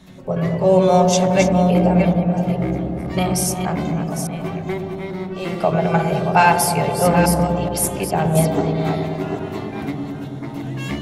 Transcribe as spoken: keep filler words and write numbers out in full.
como ya practiqué también mindfulness antes, eh, comer más despacio y todos esos tips que también